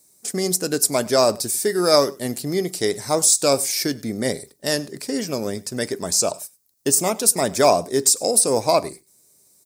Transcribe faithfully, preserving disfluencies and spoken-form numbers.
which means that it's my job to figure out and communicate how stuff should be made, and occasionally to make it myself. It's not just my job, it's also a hobby.